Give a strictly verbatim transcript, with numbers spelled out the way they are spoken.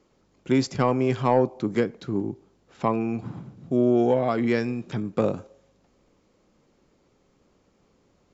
please tell me how to get to Fang Huo Yuan Temple